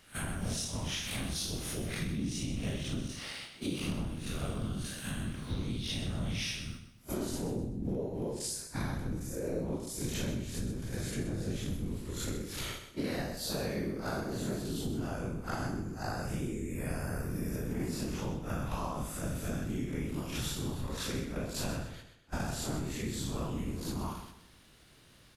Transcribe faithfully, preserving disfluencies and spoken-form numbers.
and the substance of fertility engagement, economic development and regeneration. First of all, what, what's happened there? What's the change to the pedestrianisation movement? Yeah, so um, as residents will know, um, uh, the, uh, the, the main central uh, part of uh, Newbury, not just North Brook Street, but uh, uh, surrounding streets as well, Newbury Mark.